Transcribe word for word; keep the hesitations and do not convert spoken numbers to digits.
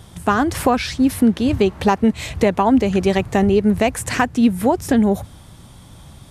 Warnt vor schiefen Gehwegplatten. Der Baum, der hier direkt daneben wächst, hat die Wurzeln hoch.